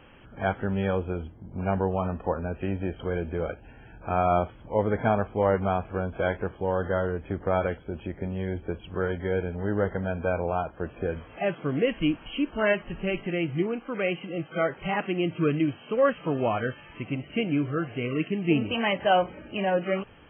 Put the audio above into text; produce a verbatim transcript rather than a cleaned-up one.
after meals is number one important. That's the easiest way to do it. Uh, over-the-counter fluoride mouth rinse, Actor Fluorogard, are two products that you can use that's very good, and we recommend that a lot for kids. As for Missy, she plans to take today's new information and start tapping into a new source for water to continue her daily convenience. I see myself, you know, drinking